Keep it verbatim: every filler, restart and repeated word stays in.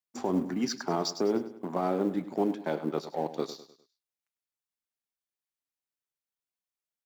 von Blieskastel waren die Grundherren des Ortes.